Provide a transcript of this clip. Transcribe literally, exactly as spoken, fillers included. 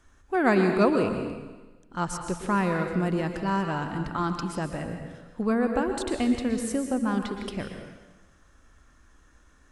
"Where are you going?" asked the friar of Maria Clara and Aunt Isabel, who were about to enter a silver-mounted carriage.